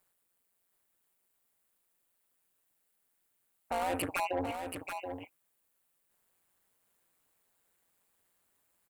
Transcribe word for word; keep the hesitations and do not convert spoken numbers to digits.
Ay, qué padre, qué padre.